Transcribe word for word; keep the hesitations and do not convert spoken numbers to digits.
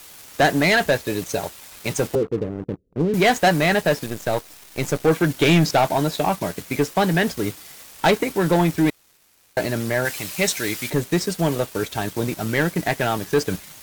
that manifested itself in support for Donald Trump. And yes, that manifested itself in support for GameStop on the stock market, because fundamentally, I think we're going through in American history, because this is one of the first times when the American economic system